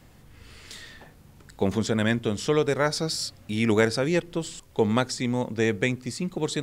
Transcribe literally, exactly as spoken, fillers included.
con funcionamiento en solo terrazas y lugares abiertos, con máximo de veinticinco por ciento